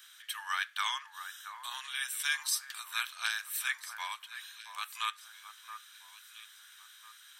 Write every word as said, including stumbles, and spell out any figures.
to write down only things that I think about, but not